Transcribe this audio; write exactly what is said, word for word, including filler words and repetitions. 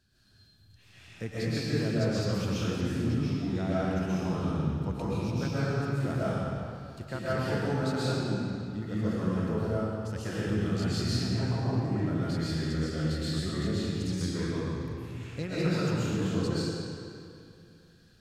Εξαιρετικά στους αριθμούς που οι άλλους κοκκινούς πέταγαν φυλακά και κάποια ακόμα μέσα σαν λίγα χρόνια τώρα στα χέρια του να ζήσει ακόμα πολύ να ζήσει τις εργασίες της ιστορίας της περίοδου. Ένας από τους